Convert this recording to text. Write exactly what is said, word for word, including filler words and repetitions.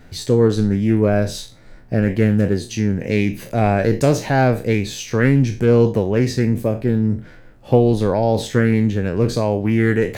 stores in the U S, and again, that is June eighth. Uh, it does have a strange build. The lacing fucking holes are all strange, and it looks all weird. It